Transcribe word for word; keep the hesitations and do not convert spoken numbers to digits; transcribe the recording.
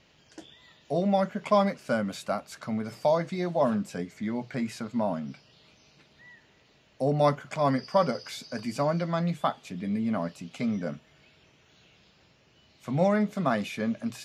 All microclimate thermostats come with a five year warranty for your peace of mind. All microclimate products are designed and manufactured in the United Kingdom. For more information and to